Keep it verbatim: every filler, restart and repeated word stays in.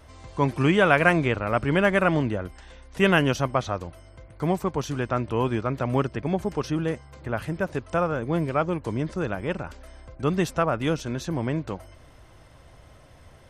Concluía la Gran Guerra, la Primera Guerra Mundial. Cien años han pasado. ¿Cómo fue posible tanto odio, tanta muerte? ¿Cómo fue posible que la gente aceptara de buen grado el comienzo de la guerra? ¿Dónde estaba Dios en ese momento?